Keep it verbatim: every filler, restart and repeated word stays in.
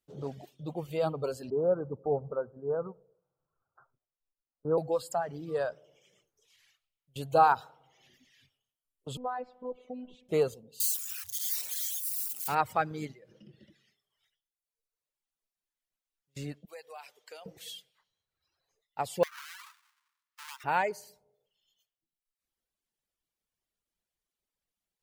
do, do governo brasileiro e do povo brasileiro, eu gostaria de dar os mais profundos pêsames à família de, do Eduardo Campos, a sua Raiz,